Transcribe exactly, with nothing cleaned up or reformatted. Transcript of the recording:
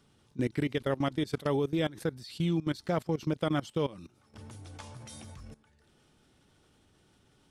Νεκροί και τραυματίες σε τραγωδία ανεξάρτητης Χίου με σκάφος μεταναστών.